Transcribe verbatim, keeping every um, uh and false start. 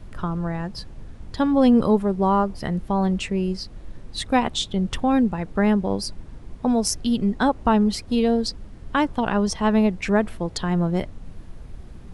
comrades, tumbling over logs and fallen trees, scratched and torn by brambles, almost eaten up by mosquitoes. I thought I was having a dreadful time of it.